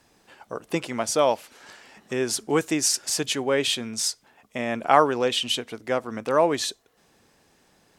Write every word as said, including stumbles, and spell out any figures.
or thinking myself, is with these situations and our relationship to the government, they're always